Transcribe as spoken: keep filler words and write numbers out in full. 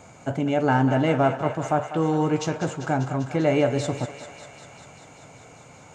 in Irlanda, lei aveva proprio fatto ricerca sul cancro anche lei, adesso fa